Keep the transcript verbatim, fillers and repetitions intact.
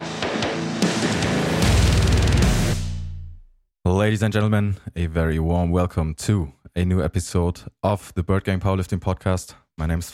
Ladies and gentlemen, a very warm welcome to a new episode of the Bird Gang Powerlifting Podcast. My name is